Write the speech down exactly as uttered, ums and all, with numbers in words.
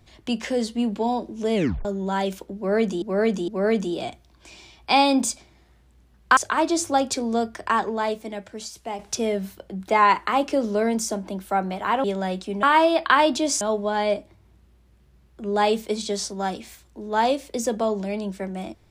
because we won't live a life worthy, worthy, worthy it. And I just like to look at life in a perspective that I could learn something from it. I don't feel like, you know, I, I just know what life is just life. Life is about learning from it.